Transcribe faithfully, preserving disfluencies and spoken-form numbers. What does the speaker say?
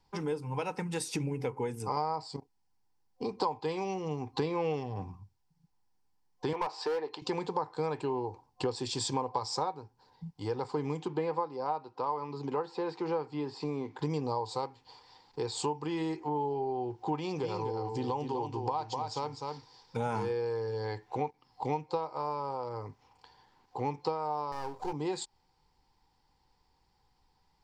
mesmo, não vai dar tempo de assistir muita coisa. Ah, sim. Então, tem um, tem um, tem uma série aqui que é muito bacana que eu, que eu assisti semana passada e ela foi muito bem avaliada, e tal. É uma das melhores séries que eu já vi, assim, criminal, sabe? É sobre o Coringa, Coringa o vilão, o vilão do, do, do Batman, Batman, sabe? sabe? Ah. É, con- conta a, conta o começo